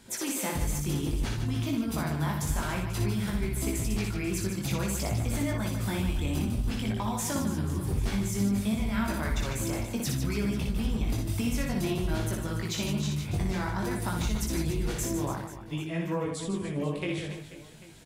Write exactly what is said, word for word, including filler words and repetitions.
Once we set the speed, we can move our left side three hundred sixty degrees with the joystick. Isn't it like playing a game? We can also move and zoom in and out of our joystick. It's really convenient. These are the main modes of LocaChange, and there are other functions for you to explore. The Android spoofing location.